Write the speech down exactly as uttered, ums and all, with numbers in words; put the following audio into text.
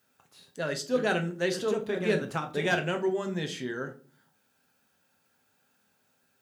Yeah, they still got a. They still, still picking again, in the top. They got a number one this year.